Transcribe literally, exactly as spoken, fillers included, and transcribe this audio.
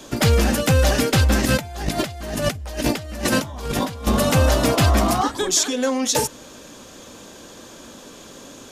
خوشگله اون